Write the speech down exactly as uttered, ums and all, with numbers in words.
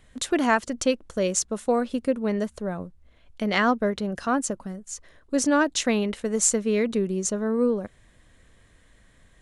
which would have to take place before he could win the throne, and Albert, in consequence, was not trained for the severe duties of a ruler.